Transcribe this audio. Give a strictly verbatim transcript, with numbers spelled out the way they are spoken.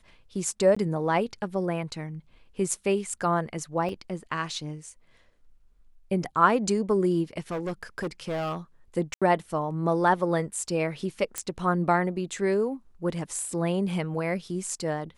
He stood in the light of a lantern, his face gone as white as ashes. And I do believe if a look could kill, the dreadful, malevolent stare he fixed upon Barnaby True would have slain him where he stood.